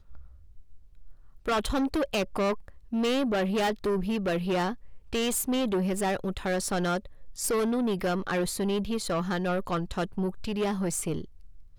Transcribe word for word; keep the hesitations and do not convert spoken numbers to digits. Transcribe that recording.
প্ৰথমটো একক মে বঢ়িয়া তু ভি বঢ়িয়া তেইছ মে দুহেজাৰ ওঠৰ চনত ছনু নিগম আৰু সুনিধি চৌহানৰ কণ্ঠত মুক্তি দিয়া হৈছিল।